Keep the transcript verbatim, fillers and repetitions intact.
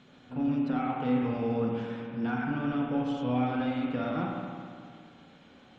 تعقلون نحن نقص عليك